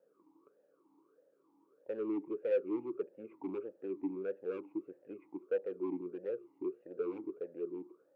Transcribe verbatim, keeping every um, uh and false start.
Самыми прихотливых птичку может перенимать младшую сестричку с папой горе не видать, всех всегда любят, обедают.